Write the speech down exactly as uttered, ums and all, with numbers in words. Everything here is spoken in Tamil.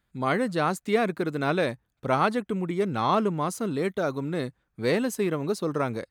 மழை ஜாஸ்தியா இருக்கறதுனால ப்ராஜெக்ட் முடிய நாலு மாசம் லேட் ஆகும்னு வேலை செய்றவங்க சொல்றாங்க.